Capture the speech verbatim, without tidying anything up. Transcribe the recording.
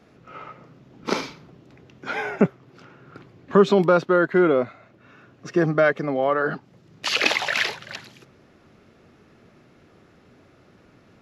Personal best barracuda. Let's get him back in the water.